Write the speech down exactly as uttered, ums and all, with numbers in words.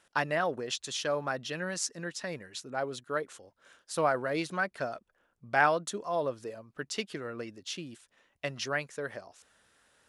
I now wished to show my generous entertainers that I was grateful, so I raised my cup, bowed to all of them, particularly the chief, and drank their health.